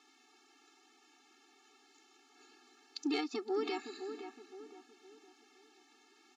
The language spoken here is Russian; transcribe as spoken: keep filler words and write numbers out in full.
Дядя Боря.